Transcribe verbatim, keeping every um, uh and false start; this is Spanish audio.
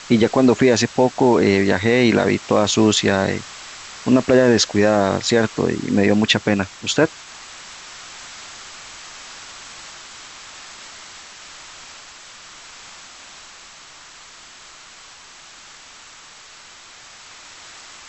Y ya cuando fui hace poco, eh, viajé y la vi toda sucia, eh, una playa descuidada, ¿cierto? Y me dio mucha pena. ¿Usted?